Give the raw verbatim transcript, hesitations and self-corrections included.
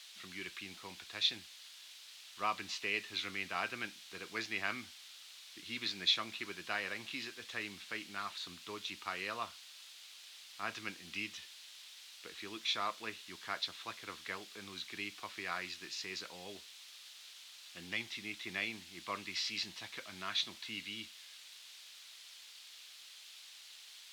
from European competition. Rab instead has remained adamant that it wasn't him, that he was in the shunkie with the dire Inkies at the time fighting off some dodgy paella. Adamant indeed, but if you look sharply you'll catch a flicker of guilt in those grey puffy eyes that says it all. In nineteen eighty-nine he burned his season ticket on national T V.